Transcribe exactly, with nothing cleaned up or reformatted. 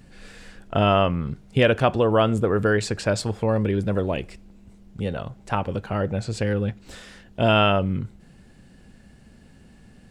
Um, he had a couple of runs that were very successful for him, but he was never like, you know, top of the card necessarily. Um,